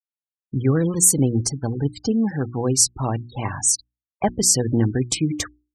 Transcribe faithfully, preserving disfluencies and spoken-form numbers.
You're listening to the Lifting Her Voice podcast, episode number two twenty.